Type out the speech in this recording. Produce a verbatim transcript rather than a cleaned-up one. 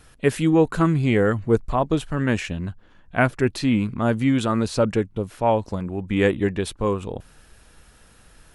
If you will come here, with Papa's permission, after tea, my views on the subject of Falkland will be at your disposal.